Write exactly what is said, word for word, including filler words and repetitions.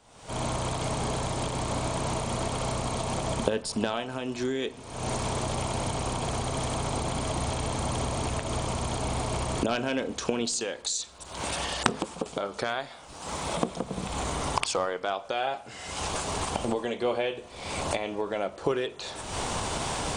That's nine hundred. nine hundred twenty-six. Okay. Sorry about that. We're going to go ahead and we're going to put it